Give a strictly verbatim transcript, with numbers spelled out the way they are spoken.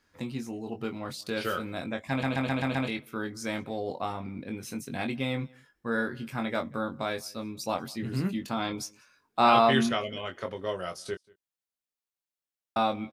I think he's a little bit more stiff, sure. and that, that kind of, kind of, kind of, kind of, for example, um, in the Cincinnati game where he kind of got burnt by some slot receivers mm-hmm. a few times. Um, Pierce got him on a couple go routes too. Um,